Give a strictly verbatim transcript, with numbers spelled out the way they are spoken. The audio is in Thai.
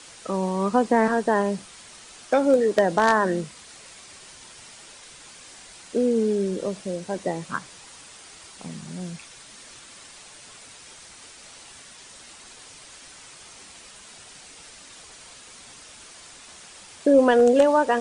อ๋อเข้าใจเข้าใจก็คืออยู่แต่บ้านอืมโอเคเข้าใจค่ะอ๋อคือมันเรียกว่ากลาง